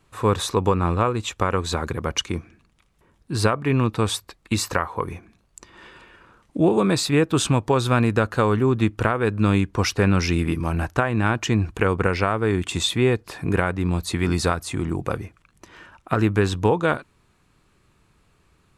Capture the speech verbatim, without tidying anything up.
For Slobodan Lalić, paroh Zagrebački. Zabrinutost i strahovi. U ovome svijetu smo pozvani da kao ljudi pravedno i pošteno živimo. Na taj način, preobražavajući svijet, gradimo civilizaciju ljubavi. Ali bez Boga